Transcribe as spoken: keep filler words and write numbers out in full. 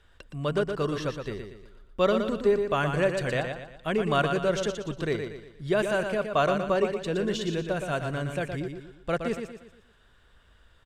मदत करू शकते, परंतु ते पांढऱ्या छड्या आणि मार्गदर्शक कुत्रे यासारख्या पारंपरिक चलनशीलता साधनांसाठी प्रतिस्पर्धी